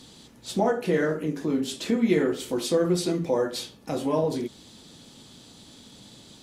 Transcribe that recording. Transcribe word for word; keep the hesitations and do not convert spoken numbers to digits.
SmartCare includes two years for service and parts, as well as a